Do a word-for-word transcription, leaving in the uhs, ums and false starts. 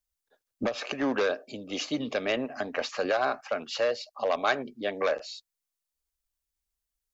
Va escriure indistintament en castellà, francès, alemany i anglès.